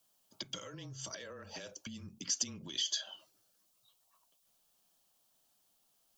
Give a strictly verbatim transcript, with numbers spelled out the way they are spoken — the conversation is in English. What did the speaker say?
The burning fire had been extinguished.